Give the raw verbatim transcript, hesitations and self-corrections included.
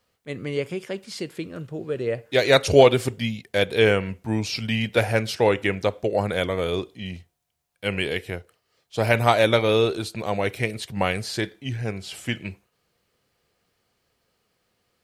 Men, men jeg kan ikke rigtig sætte fingeren på, hvad det er. Jeg, jeg tror det er fordi, at øhm, Bruce Lee, da han slår igennem, der bor han allerede i Amerika. Så han har allerede et sådan amerikansk mindset i hans film.